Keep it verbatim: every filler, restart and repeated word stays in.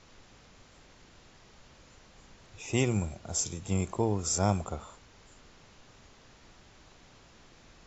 фильмы о средневековых замках